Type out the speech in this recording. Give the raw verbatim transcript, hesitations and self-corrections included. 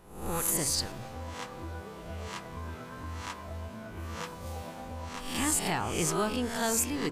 system. Pascal is working closely with